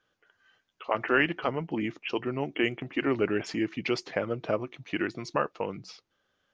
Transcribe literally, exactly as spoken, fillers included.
Contrary to common belief, children don't gain computer literacy if you just hand them tablet computers and smartphones.